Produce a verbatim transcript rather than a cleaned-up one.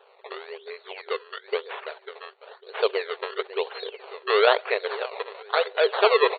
Some of them